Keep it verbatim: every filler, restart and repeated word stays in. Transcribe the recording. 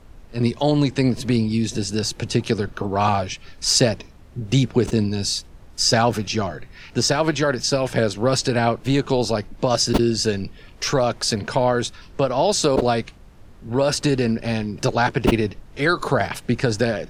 And the only thing that's being used is this particular garage set deep within this salvage yard. The salvage yard itself has rusted out vehicles like buses and trucks and cars, but also like rusted and, and dilapidated aircraft, because the